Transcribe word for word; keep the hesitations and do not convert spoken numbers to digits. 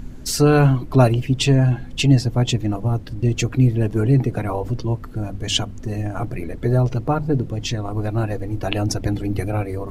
să clarifice cine se face vinovat de ciocnirile violente care au avut loc pe șapte aprilie. Pe de altă parte, după ce la guvernare a venit Alianța pentru Integrare